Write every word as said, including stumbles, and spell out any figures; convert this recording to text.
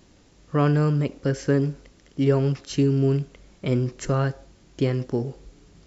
Ronald MacPherson Leong Chee Mun and Chua Thian Poh